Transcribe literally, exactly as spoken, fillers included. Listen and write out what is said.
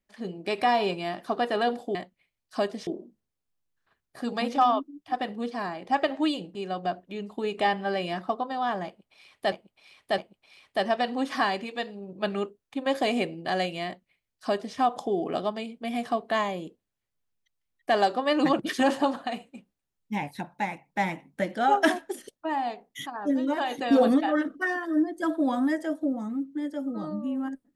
ถึงใกล้ๆอย่างเงี้ยเขาก็จะเริ่มคุยเขาจะสูงคือไม่อืชอบมถ้าเป็นผู้ชายถ้าเป็นผู้หญิงทีเราแบบยืนคุยกันอะไรเงี้ยเขาก็ไม่ว่าอะไรแต่แต่แต่ถ้าเป็นผู้ชายที่เป็นมนุษย์ที่ไม่เคยเห็นอะไรเงี้ยเขาจะชอบขู่แล้วก็ไม่ไม่ให้เข้าใกล้แต่เราก็ไม่รู้เหมือนกันว่าทำไม แปลกค่ะแปลกแปลกแต่ก็ แปลกค่ะ ถึงว่าเพิ่งเคยเจอหวงเราเหมือนกันหรือเปล่าน่าจะหวงน่าจะหวงน่าจะหอืวงพี่ว่าม